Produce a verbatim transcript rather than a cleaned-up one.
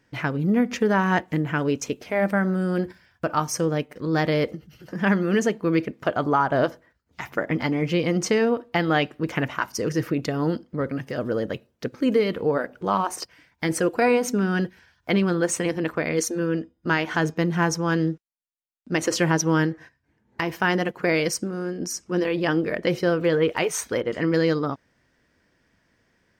how we nurture that and how we take care of our moon, but also like let it, our moon is like where we could put a lot of effort and energy into. And like, we kind of have to, because if we don't, we're going to feel really like depleted or lost. And so Aquarius moon, anyone listening with an Aquarius moon, my husband has one, my sister has one. I find that Aquarius moons, when they're younger, they feel really isolated and really alone.